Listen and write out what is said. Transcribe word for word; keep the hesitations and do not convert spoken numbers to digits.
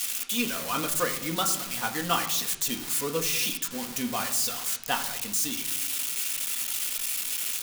You know, I'm afraid you must let me have your night shift too, for the sheet won't do by itself. That I can see.